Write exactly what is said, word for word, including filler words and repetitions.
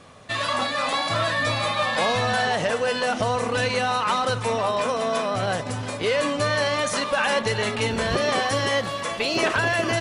والحرية عرفوه الناس بعد الكمال في حال